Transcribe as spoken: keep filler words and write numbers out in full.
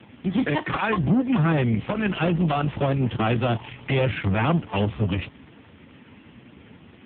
Karl Bubenheim von den Eisenbahnfreunden Treiser, der schwärmt auch so richtig.